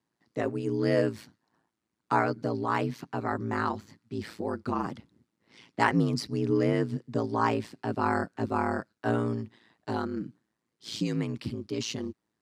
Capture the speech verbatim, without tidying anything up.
that we live our the life of our mouth before God. That means we live the life of our of our own um, human condition